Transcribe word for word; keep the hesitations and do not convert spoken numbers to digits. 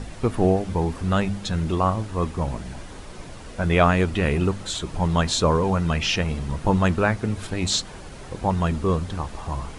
before both night and love are gone, and the eye of day looks upon my sorrow and my shame, upon my blackened face, upon my burnt-up heart.